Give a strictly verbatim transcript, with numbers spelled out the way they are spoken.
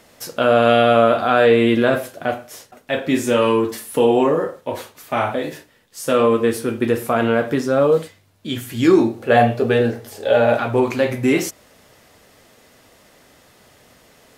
Uh, I left at episode four of five, so this would be the final episode. If you plan to build uh, a boat like this,